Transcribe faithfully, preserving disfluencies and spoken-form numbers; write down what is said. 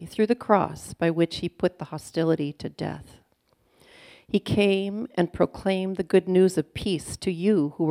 through the cross by which he put the hostility to death. He came and proclaimed the good news of peace to you who